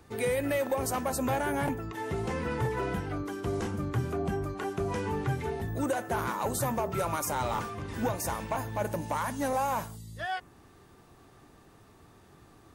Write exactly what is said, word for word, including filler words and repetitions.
Kene buang sampah sembarangan. Udah tahu sampah biang masalah, buang sampah pada tempatnya lah.